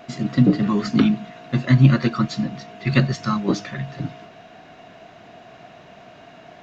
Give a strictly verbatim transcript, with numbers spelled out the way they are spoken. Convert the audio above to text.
in Tim Tebow's name with any other consonant to get the Star Wars character.